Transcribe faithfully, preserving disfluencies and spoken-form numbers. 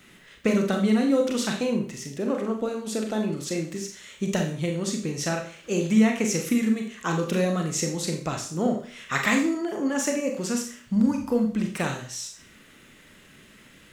Pero también hay otros agentes, entonces nosotros no podemos ser tan inocentes y tan ingenuos y pensar el día que se firme, al otro día amanecemos en paz. No, acá hay una, una serie de cosas muy complicadas.